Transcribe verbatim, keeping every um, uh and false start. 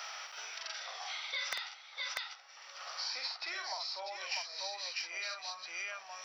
Система, солнечная система.